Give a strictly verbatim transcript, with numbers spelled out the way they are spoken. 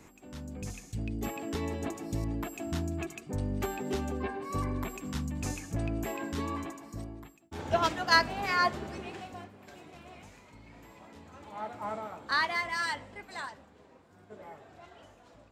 तो हम लोग आ गए हैं आज are are are are R triple R